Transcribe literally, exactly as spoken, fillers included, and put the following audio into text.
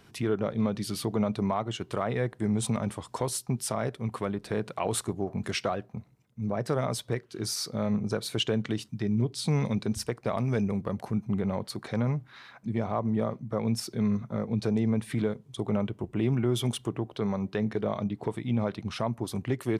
Tiere da immer dieses sogenannte magische Dreieck. Wir müssen einfach Kosten, Zeit und Qualität ausgewogen gestalten. Ein weiterer Aspekt ist ähm, selbstverständlich den Nutzen und den Zweck der Anwendung beim Kunden genau zu kennen. Wir haben ja bei uns im äh, Unternehmen viele sogenannte Problemlösungsprodukte. Man denke da an die koffeinhaltigen Shampoos und Liquids.